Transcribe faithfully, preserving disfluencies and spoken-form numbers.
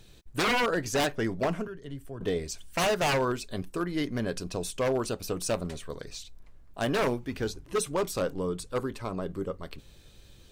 There are exactly one hundred eighty-four days, five hours, and thirty-eight minutes until Star Wars Episode seven is released. I know because this website loads every time I boot up my computer.